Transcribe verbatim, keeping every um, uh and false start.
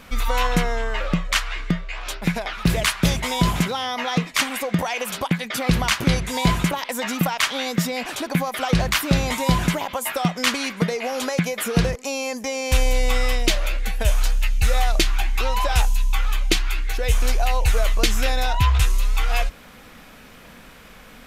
That's ignorant, limelight, shining so bright it's about to change my pigment. Fly as a G five engine, looking for a flight attendant. Rappers starting beef, but they won't make it to the ending. Yo, Rooftop, Trey three oh, representer.